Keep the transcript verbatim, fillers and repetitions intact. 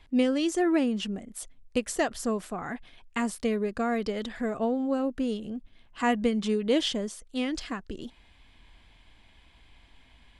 Millie's arrangements, except so far as they regarded her own well-being, had been judicious and happy.